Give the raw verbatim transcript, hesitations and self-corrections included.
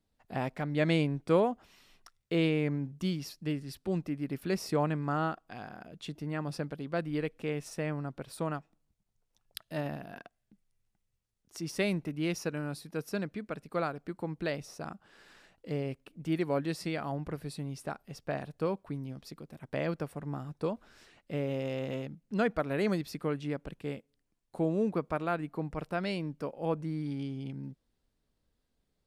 eh, cambiamento e di, degli spunti di riflessione, ma eh, ci teniamo sempre a ribadire che se una persona eh, si sente di essere in una situazione più particolare, più complessa, eh, di rivolgersi a un professionista esperto, quindi uno psicoterapeuta formato. Eh, noi parleremo di psicologia perché comunque parlare di comportamento o di